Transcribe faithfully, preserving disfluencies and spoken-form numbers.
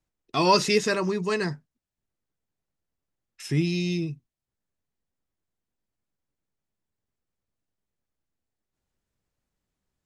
Oh, sí, esa era muy buena. Sí.